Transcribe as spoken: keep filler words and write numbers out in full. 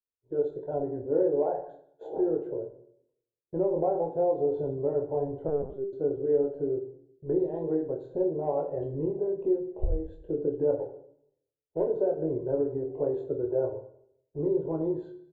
Get us to kind of get very lax spiritually. You know, the Bible tells us in very plain terms, it says we are to be angry but sin not, and neither give place to the devil. What does that mean, never give place to the devil? It means when he's